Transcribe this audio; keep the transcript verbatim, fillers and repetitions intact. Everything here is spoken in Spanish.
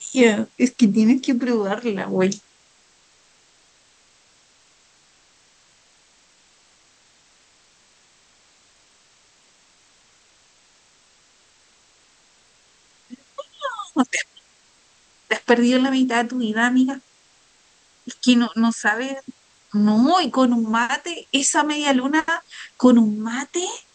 Ya, es que tienes que probarla, güey. No te, te has perdido la mitad de tu vida, amiga. Es que no, no sabes. No, y con un mate, esa media luna, con un mate.